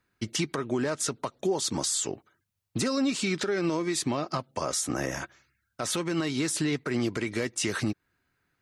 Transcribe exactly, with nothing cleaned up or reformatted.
идти прогуляться по космосу. Дело не хитрое, но весьма опасное. Особенно если пренебрегать техникой.